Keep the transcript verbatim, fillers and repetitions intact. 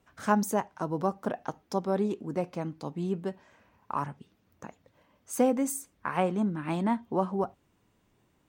خمسة أبو بكر الطبري، وده كان طبيب عربي. طيب سادس عالم معانا وهو